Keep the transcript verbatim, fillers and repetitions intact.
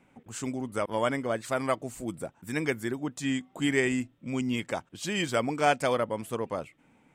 kushungurudza vavanenge vachifanira kufudza dzinenge dziri kuti kwirei munyika. Zvii zvamungataura pamusoro pazvo?